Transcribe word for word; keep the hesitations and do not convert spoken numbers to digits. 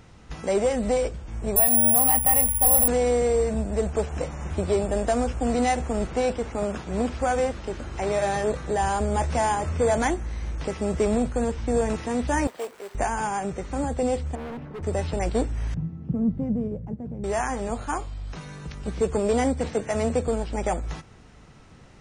La idea es de igual no matar el sabor de, del postre, así que intentamos combinar con té que son muy suaves, que hay la marca Cellaman, que es un té muy conocido en Francia y que está empezando a tener también reputación aquí. Es un té de alta calidad en hoja y se combinan perfectamente con los macarons.